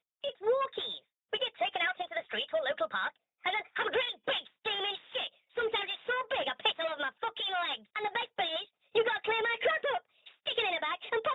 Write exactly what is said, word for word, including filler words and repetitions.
It's walkies. We get taken out into the street to a local park, and then have a great big steaming shit. Sometimes it's so big I piss all over my fucking legs. And the best bit is, you gotta clear my crap up, stick it in a bag, and pop